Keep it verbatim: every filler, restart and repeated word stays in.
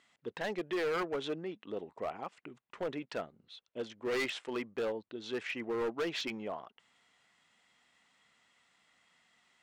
The Tankadere was a neat little craft of twenty tons, as gracefully built as if she were a racing yacht.